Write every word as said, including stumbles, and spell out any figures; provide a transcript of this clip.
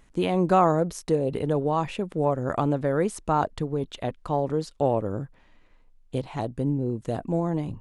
The angareb stood in a wash of water on the very spot to which, at Calder's order, it had been moved that morning.